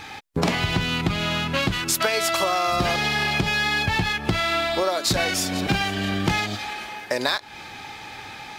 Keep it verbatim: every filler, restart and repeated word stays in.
Space Club. What up, Chase? And that